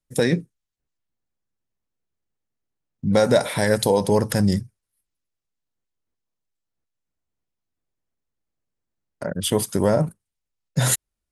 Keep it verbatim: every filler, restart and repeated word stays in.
طيب. بدأ حياته أدوار تانية. شفت بقى.